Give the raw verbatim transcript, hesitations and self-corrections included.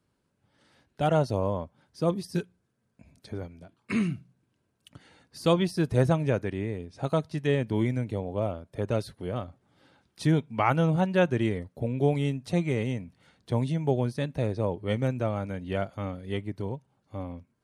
따라서 서비스 죄송합니다. 서비스 대상자들이 사각지대에 놓이는 경우가 대다수고요. 즉 많은 환자들이 공공인 체계인 정신보건센터에서 외면당하는 이야, 어, 얘기도 어,